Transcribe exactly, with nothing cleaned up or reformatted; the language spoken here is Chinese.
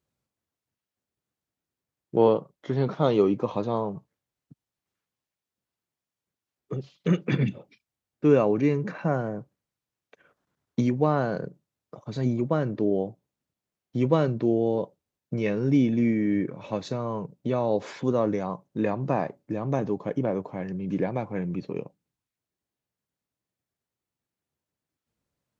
我之前看有一个好像，对啊，我之前看一万，好像一万多，一万多年利率好像要付到两两百两百多块，一百多块人民币，两百块人民币左右。